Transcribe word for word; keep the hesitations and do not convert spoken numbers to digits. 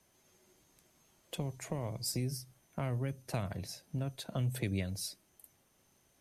Tortoises are reptiles, not amphibians.